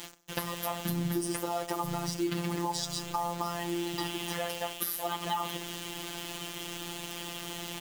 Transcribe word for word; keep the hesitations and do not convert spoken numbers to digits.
This is the camouflage demon we lost our mind.